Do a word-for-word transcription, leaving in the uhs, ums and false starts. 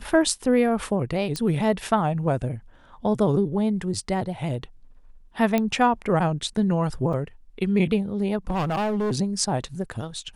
First three or four days we had fine weather, although the wind was dead ahead. Having chopped round to the northward, immediately upon our losing sight of the coast,